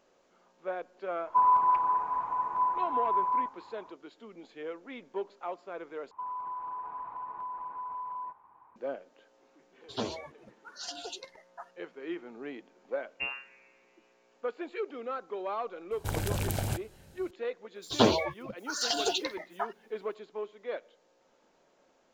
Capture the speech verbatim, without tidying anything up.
that uh, no more than three percent of the students here read books outside of their... that. If they even read that. But since you do not go out and look for your history, you take which is given to you, and you think what is given to you is what you're supposed to get.